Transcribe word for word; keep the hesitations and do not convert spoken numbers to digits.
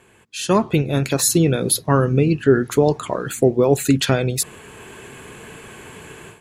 Shopping and casinos are a major drawcard for wealthy Chinese.